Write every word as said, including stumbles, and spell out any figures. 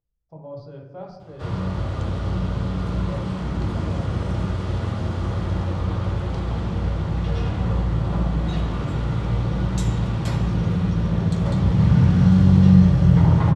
For vores øh, første...